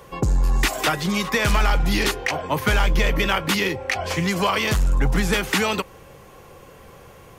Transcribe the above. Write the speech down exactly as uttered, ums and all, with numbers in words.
Ta dignité est mal habillée, on fait la guerre bien habillé. Je suis l'ivoirien, le plus influent dans...